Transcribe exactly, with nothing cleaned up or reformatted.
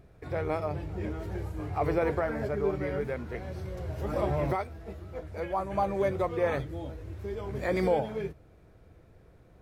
Tell her, obviously the Prime Minister don't deal with them things. In fact, one woman who went up there anymore.